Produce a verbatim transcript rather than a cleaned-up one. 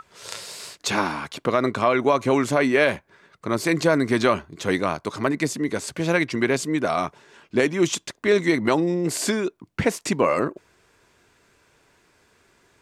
자, 깊어가는 가을과 겨울 사이에 그런 센치 않은 계절 저희가 또 가만히 있겠습니까? 스페셜하게 준비를 했습니다. 라디오쇼 특별기획 명스 페스티벌.